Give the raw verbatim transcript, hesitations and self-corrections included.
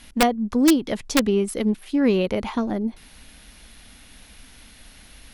That bleat of Tibby's infuriated Helen.